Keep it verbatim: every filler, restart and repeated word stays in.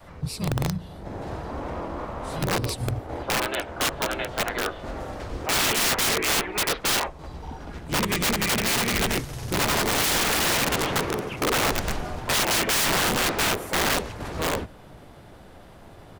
What's up, man? What's up, this man? Flying in, I'm flying in, flying in. Give me, give me, give me, give me, give me.